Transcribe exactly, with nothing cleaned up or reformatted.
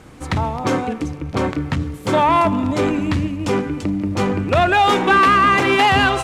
It's hard for me. No, nobody else